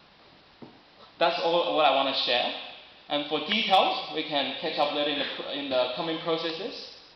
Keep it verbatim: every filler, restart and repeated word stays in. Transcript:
That's all what I want to share. And for details, we can catch up later in the, in the coming processes.